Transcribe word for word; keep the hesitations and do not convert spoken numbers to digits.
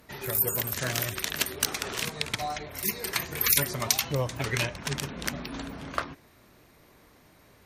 Jump up on the train. Thanks so much. You're welcome. Have a good night.